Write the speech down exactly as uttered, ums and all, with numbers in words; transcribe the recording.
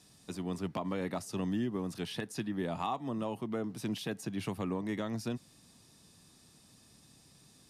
Also über unsere Bamberger Gastronomie, über unsere Schätze, die wir haben und auch über ein bisschen Schätze, die schon verloren gegangen sind.